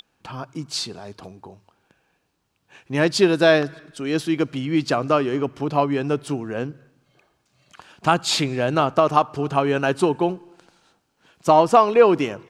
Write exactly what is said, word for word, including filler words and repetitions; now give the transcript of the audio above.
他一起来同工。你还记得在主耶稣一个比喻讲到有一个葡萄园的主人，他请人、啊、到他葡萄园来做工。早上六点